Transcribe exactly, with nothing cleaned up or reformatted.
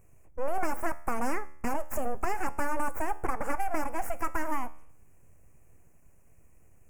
मी माझा तणाव आणि चिंता हाताळण्याचे प्रभावी मार्ग शिकत आहे.